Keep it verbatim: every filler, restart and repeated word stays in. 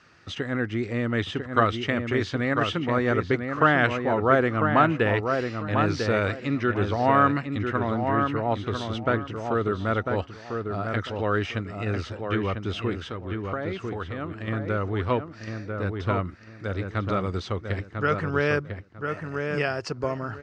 Mister Energy A M A Supercross champ Jason Anderson, well, he had a big crash while riding on Monday and has uh, injured his arm. Internal injuries are also suspected. Further medical uh, exploration is due up this week. So we pray for him, and uh, we hope that um, that he comes out of this okay. Broken rib, broken rib. Yeah, it's a bummer.